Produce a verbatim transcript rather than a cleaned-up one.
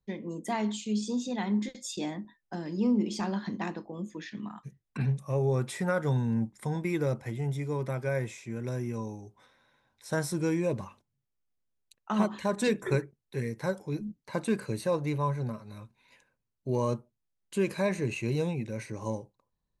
是你在去新西兰之前，呃，英语下了很大的功夫，是吗？呃，我去那种封闭的培训机构，大概学了有三四个月吧。他哦，他最可，对，他我他最可笑的地方是哪呢？我最开始学英语的时候。